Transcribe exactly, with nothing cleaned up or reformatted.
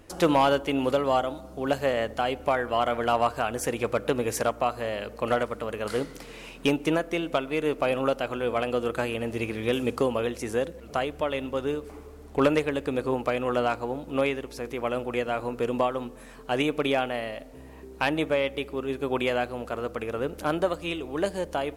மாதத்தின் முதல் வாரம் உலக தாய்ப்பால் வார விழாவாக அனுசரிக்கப்பட்டு மிக சிறப்பாக கொண்டாடப்பட்டு வருகிறது. இத்தினத்தில் பல்வேறு பயனுள்ள தகவல்களை வழங்குவதற்காக இணைந்திருக்கிறீர்கள். மிகவும் மகிழ்ச்சி சார். தாய்ப்பால் என்பது குழந்தைகளுக்கு மிகவும் பயனுள்ளதாகவும் நோய் எதிர்ப்பு சக்தி வழங்கக்கூடியதாகவும் பெரும்பாலும் அதிகப்படியான ஆன்டிபயோட்டிக் இருக்கக்கூடியதாகவும் கருதப்படுகிறது. அந்த வகையில் உலக தாய்ப்பால்